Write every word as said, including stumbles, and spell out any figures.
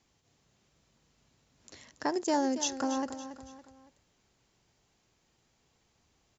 как делают шоколад